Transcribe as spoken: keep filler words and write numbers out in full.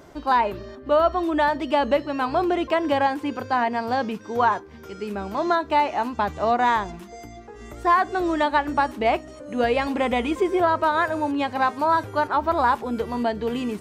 Klaim bahwa penggunaan tiga bag memang memberikan garansi pertahanan lebih kuat ketimbang memakai empat orang. Saat menggunakan empat bag, dua yang berada di sisi lapangan umumnya kerap melakukan overlap untuk membantu lini